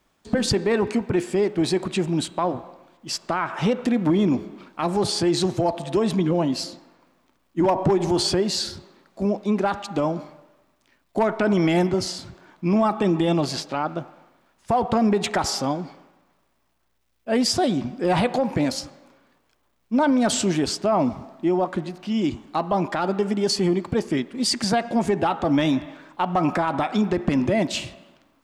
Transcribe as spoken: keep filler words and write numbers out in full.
perceberam que o prefeito, o executivo municipal, está retribuindo a vocês o voto de dois milhões e o apoio de vocês com ingratidão, cortando emendas, não atendendo as estradas, faltando medicação. É isso aí, é a recompensa. Na minha sugestão, eu acredito que a bancada deveria se reunir com o prefeito. E se quiser convidar também a bancada independente,